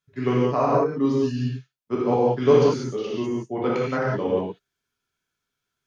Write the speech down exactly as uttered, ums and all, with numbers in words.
Glottale Plosiv wird auch Glottisverschluss oder Knacklaut